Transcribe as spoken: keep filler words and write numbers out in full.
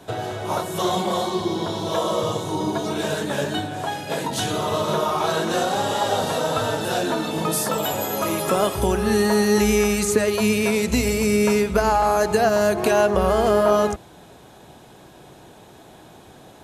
عظم الله لنا الأجر على هذا المصاب. فقل لي سيدي بعدك ما